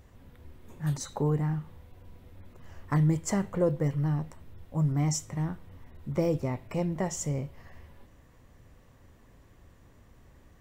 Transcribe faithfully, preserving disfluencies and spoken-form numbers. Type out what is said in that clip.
ens cura. El metge Claude Bernard, un mestre, deia que hem de ser